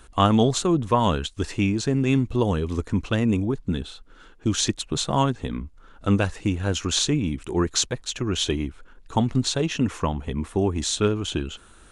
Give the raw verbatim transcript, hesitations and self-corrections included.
I am also advised that he is in the employ of the complaining witness who sits beside him, and that he has received or expects to receive compensation from him for his services.